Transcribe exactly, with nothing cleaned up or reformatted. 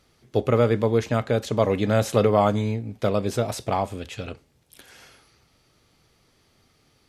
poprvé vybavuješ nějaké třeba rodinné sledování televize a zpráv večer?